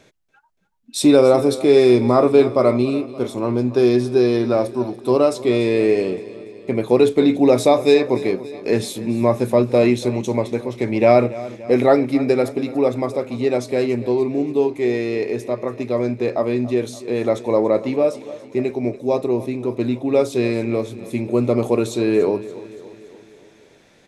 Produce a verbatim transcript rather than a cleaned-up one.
Sí, la verdad es que Marvel para mí personalmente es de las productoras que, que mejores películas hace, porque es, no hace falta irse mucho más lejos que mirar el ranking de las películas más taquilleras que hay en todo el mundo, que está prácticamente Avengers, eh, las colaborativas, tiene como cuatro o cinco películas en los cincuenta mejores, eh, o